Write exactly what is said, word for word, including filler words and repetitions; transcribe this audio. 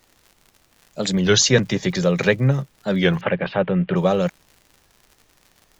Els millors científics del regne havien fracassat en trobar la